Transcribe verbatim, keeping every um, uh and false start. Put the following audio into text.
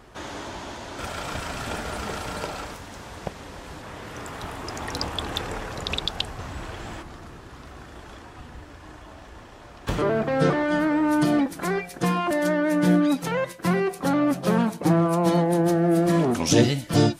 Plongée